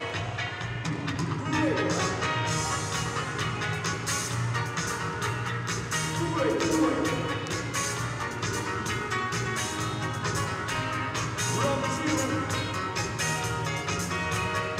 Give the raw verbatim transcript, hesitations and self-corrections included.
From zero.